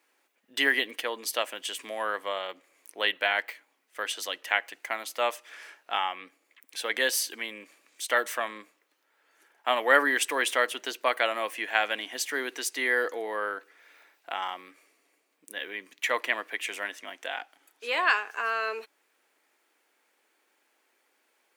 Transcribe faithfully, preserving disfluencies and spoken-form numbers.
deer getting killed and stuff, and it's just more of a laid back versus like tactic kind of stuff. Um, so I guess, I mean, start from, I don't know, wherever your story starts with this buck. I don't know if you have any history with this deer or um, I mean, trail camera pictures or anything like that. Yeah. Um,